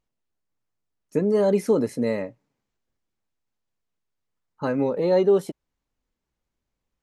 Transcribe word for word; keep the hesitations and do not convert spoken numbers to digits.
全然ありそうですね。はい、もう エーアイ 同士